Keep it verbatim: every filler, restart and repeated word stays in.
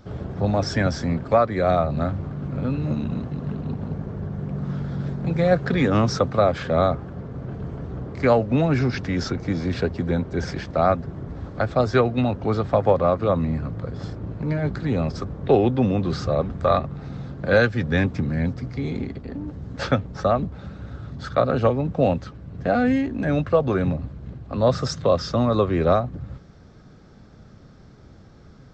Como assim, assim, clarear, né? Eu não... Ninguém é criança para achar que alguma justiça que existe aqui dentro desse estado vai fazer alguma coisa favorável a mim, rapaz. Ninguém é criança. Todo mundo sabe, tá? É evidentemente que, sabe? Os caras jogam contra. E aí, nenhum problema. A nossa situação, ela virá